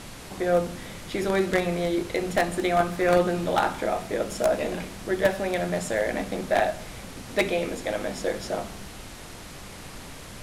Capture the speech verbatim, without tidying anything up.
field. She's always bringing the intensity on field and the laughter off field, so I think yeah. we're definitely going to miss her, and I think that the game is going to miss her. So.